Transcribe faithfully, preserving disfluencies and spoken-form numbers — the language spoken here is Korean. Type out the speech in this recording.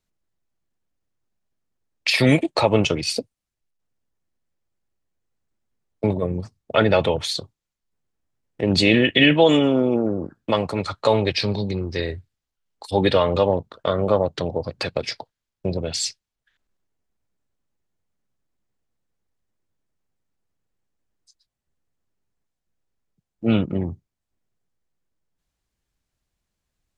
중국 가본 적 있어? 중국 안 가? 아니, 나도 없어. 왠지 일, 일본만큼 가까운 게 중국인데, 거기도 안 가봤, 안 가봤던 것 같아가지고, 궁금했어. 응, 응.